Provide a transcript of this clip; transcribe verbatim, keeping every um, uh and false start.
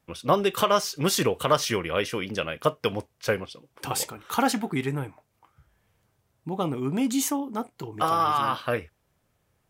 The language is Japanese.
ました。なんでからし、むしろからしより相性いいんじゃないかって思っちゃいました。確かに。からし僕入れないもん。僕あの梅じそ納豆みたいな。ああ、はい。